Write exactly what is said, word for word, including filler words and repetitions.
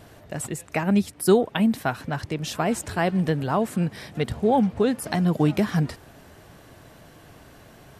Das ist gar nicht so einfach, nach dem schweißtreibenden Laufen mit hohem Puls eine ruhige Hand